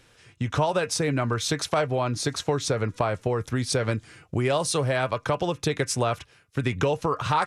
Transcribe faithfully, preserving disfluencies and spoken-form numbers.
You call that same number, six five one, six four seven, five four three seven. We also have a couple of tickets left for the Gopher Hockey